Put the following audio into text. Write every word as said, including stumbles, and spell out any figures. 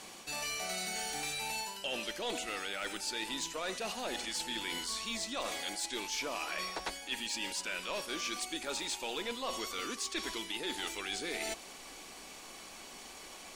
On the contrary, I would say he's trying to hide his feelings. He's young and still shy. If he seems standoffish, it's because he's falling in love with her. It's typical behavior for his age.